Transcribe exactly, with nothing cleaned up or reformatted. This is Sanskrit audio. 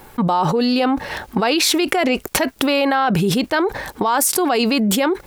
बाहुल्यं वैश्विकरिक्थत्वेनाभिहितं वास्तुवैविध्यं